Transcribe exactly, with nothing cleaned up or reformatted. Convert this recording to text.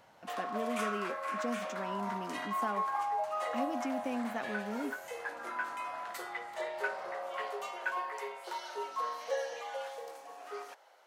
that really, really just drained me. And so I would do things that were really